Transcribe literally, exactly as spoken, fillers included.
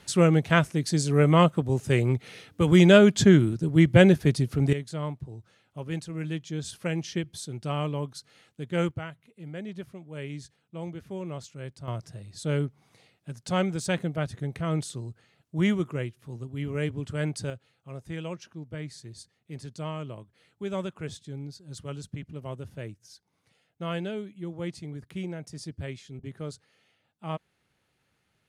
Roman Catholics is a remarkable thing, but we know too that we benefited from the example of interreligious friendships and dialogues that go back in many different ways long before Nostra Aetate. So at the time of the Second Vatican Council, we were grateful that we were able to enter on a theological basis into dialogue with other Christians as well as people of other faiths. Now, I know you're waiting with keen anticipation because our